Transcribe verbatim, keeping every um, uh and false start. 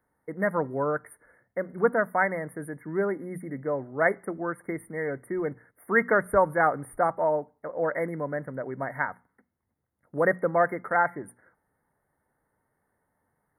It never works. And with our finances, it's really easy to go right to worst case scenario two and freak ourselves out and stop all or any momentum that we might have. What if the market crashes?